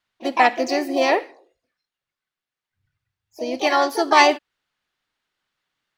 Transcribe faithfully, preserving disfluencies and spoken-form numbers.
the packages here. So you can also buy